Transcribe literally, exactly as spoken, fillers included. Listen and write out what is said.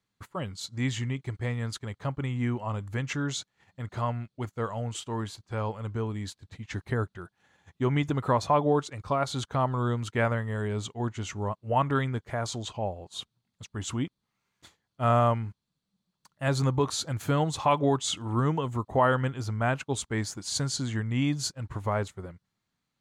friends. These unique companions can accompany you on adventures and come with their own stories to tell and abilities to teach your character. You'll meet them across Hogwarts in classes, common rooms, gathering areas, or just wandering the castle's halls. That's pretty sweet. Um, as in the books and films, Hogwarts' Room of Requirement is a magical space that senses your needs and provides for them.